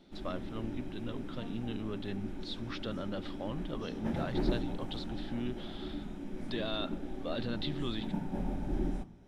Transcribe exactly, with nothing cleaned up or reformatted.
Verzweiflung gibt in der Ukraine über den Zustand an der Front, aber eben gleichzeitig auch das Gefühl der Alternativlosigkeit.